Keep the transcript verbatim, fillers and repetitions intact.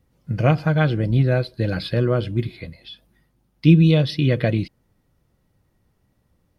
ráfagas venidas de las selvas vírgenes, tibias y acariciadas